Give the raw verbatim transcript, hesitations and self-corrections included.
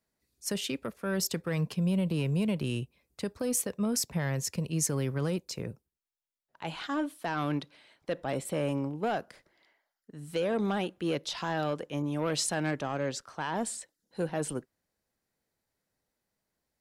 So she prefers to bring community immunity to a place that most parents can easily relate to. I have found that by saying, look, there might be a child in your son or daughter's class who has